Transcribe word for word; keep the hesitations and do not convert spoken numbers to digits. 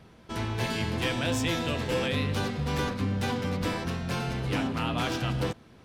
Vidím tě mezi topoly, jak máváš na